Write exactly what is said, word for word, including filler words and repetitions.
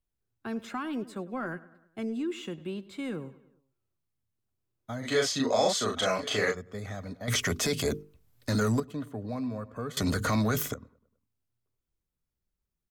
I'm trying to work, and you should be too. I guess you also don't care that they have an extra ticket, and they're looking for one more person to come with them.